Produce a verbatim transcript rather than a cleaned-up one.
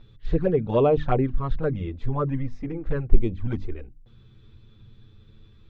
সেখানে গলায় শাড়ির ফাঁস লাগিয়ে ঝুমা দেবী সিলিং ফ্যান থেকে ঝুলেছিলেন।